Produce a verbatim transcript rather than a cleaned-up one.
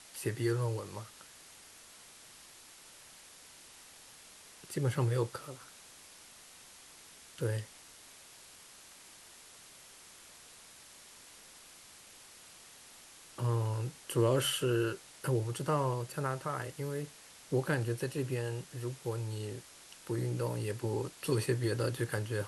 写毕业论文吗？基本上没有课了。对。嗯，主要是，哎，我不知道加拿大，因为我感觉在这边，如果你不运动，也不做些别的，就感觉